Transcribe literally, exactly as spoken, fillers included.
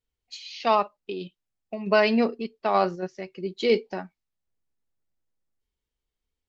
Shop, um banho e tosa, você acredita?